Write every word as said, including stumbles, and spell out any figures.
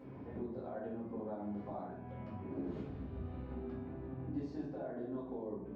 to the Arduino programming part. This is the Arduino code.